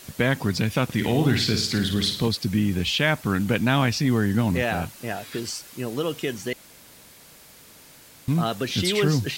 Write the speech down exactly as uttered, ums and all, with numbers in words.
backwards. I thought the older sisters were supposed to be the chaperone, but now I see where you're going yeah, with that. Yeah, yeah, because, you know, little kids, they... Hmm, uh, but she was... True.